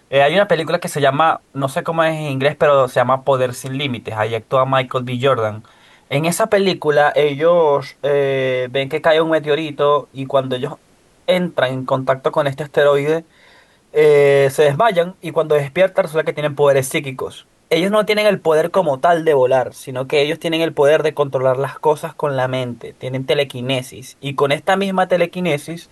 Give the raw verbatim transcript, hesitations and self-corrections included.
Eh, hay una película que se llama, no sé cómo es en inglés, pero se llama Poder sin Límites. Ahí actúa Michael B. Jordan. En esa película ellos eh, ven que cae un meteorito y cuando ellos entran en contacto con este asteroide, eh, se desmayan y cuando despiertan resulta que tienen poderes psíquicos. Ellos no tienen el poder como tal de volar, sino que ellos tienen el poder de controlar las cosas con la mente, tienen telequinesis y con esta misma telequinesis